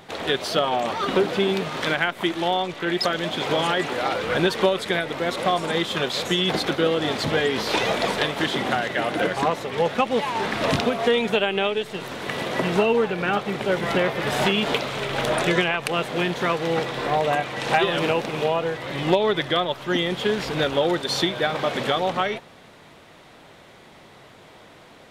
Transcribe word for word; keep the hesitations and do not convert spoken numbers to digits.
It's uh, thirteen and a half feet long, thirty-five inches wide, and this boat's going to have the best combination of speed, stability, and space any fishing kayak out there. Awesome. Well, a couple quick things that I noticed is you lower the mounting surface there for the seat. You're going to have less wind trouble, all that, paddling yeah. in open water. Lower the gunnel three inches and then lower the seat down about the gunnel height.